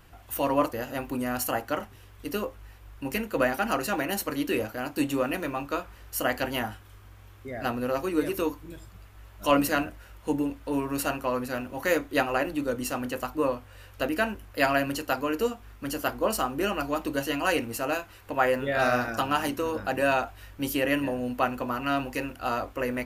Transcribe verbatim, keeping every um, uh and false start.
forward ya, yang punya striker, itu mungkin kebanyakan harusnya mainnya seperti itu ya, karena tujuannya memang ke strikernya. Ya. Nah menurut aku juga ya, gitu. Kalau misalkan hubung urusan kalau misalkan oke okay, yang lain juga bisa mencetak gol, tapi kan yang lain mencetak gol itu mencetak gol sambil melakukan tugas yang lain. Misalnya pemain ya. uh, tengah itu nah. ada mikirin mau umpan kemana, mungkin uh, playmaker